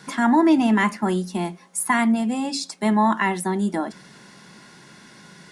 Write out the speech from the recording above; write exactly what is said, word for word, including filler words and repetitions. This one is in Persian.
تمام نعمت‌هایی که سرنوشت به ما ارزانی داشت.